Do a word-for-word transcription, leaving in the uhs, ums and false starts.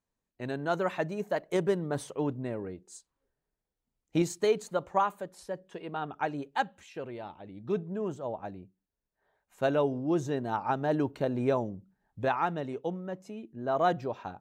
In another hadith that Ibn Mas'ud narrates, he states the Prophet said to Imam Ali, Abshir ya Ali, good news, O Ali. فَلَوْ وُزِنَ عَمَلُكَ الْيَوْمِ بِعَمَلِ أُمَّتِي لَرَجُحَ